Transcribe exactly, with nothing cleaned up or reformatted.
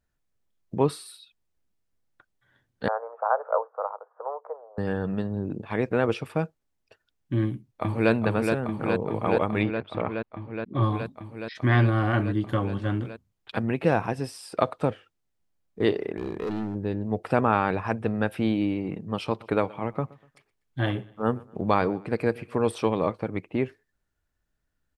بص، يعني مش عارف أوي الصراحة، بس ممكن آه، من الحاجات اللي أنا بشوفها امم هولندا مثلا أو أو أمريكا بصراحة. اه، اشمعنى امريكا وهولندا؟ أمريكا حاسس أكتر ال- ال- المجتمع لحد ما في نشاط كده وحركة. ايوه. تمام، وبعد وكده كده في فرص شغل أكتر بكتير.